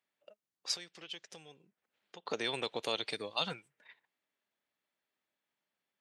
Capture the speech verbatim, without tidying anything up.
そういうプロジェクトもどっかで読んだことあるけど、あるん